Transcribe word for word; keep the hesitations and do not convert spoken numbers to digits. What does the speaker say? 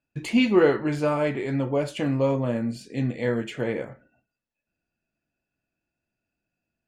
The Tigre reside in the western lowlands in Eritrea.